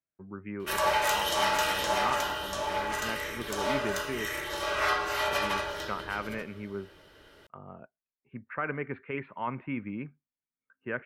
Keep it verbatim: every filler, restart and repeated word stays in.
review if it's or not. You can actually look at what you did too. He was not having it, and he was uh, he tried to make his case on T V. He actually